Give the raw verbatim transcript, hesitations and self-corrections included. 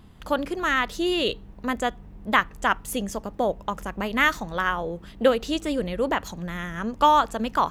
ค้นขึ้นมาที่มันจะดักจับสิ่งสกปรกออกจากใบหน้าของเราโดยที่จะอยู่ในรูปแบบของน้ำก็จะไม่ก่อ